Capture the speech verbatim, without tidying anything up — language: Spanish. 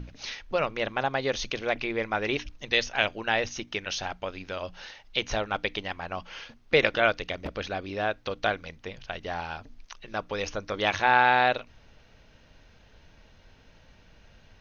Bueno, mi hermana mayor sí que es verdad que vive en Madrid, entonces alguna vez sí que nos ha podido echar una pequeña mano. Pero claro, te cambia pues la vida totalmente. O sea, ya no puedes tanto viajar.